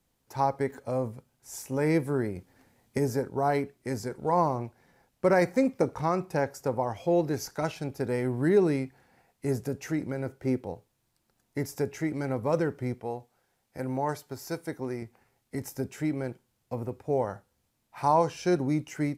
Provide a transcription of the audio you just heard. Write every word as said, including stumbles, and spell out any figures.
topic of slavery. Is it right? Is it wrong? But I think the context of our whole discussion today really is the treatment of people. It's the treatment of other people, and more specifically, it's the treatment of the poor. How should we treat